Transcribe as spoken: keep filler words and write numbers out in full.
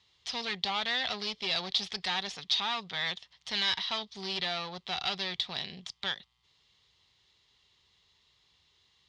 told her daughter, Aletheia, which is the goddess of childbirth, to not help Leto with the other twins' birth.